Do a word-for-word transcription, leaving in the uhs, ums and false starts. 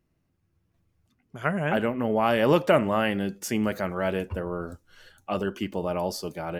All right. I don't know why. I looked online. It seemed like on Reddit there were other people that also got